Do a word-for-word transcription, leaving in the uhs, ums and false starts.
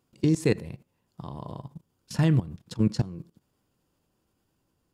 일 세대 어, 살몬 정착